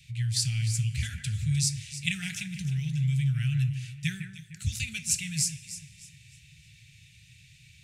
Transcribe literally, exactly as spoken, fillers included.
figure-sized little character who is interacting with the world and moving around. And the cool thing about this game is